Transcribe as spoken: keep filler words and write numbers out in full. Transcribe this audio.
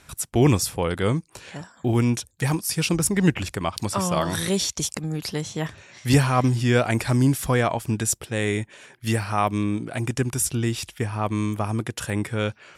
Bonusfolge. Ja. Und wir haben uns hier schon ein bisschen gemütlich gemacht, muss ich oh, sagen. Richtig gemütlich, ja. Wir haben hier ein Kaminfeuer auf dem Display, wir haben ein gedimmtes Licht, wir haben warme Getränke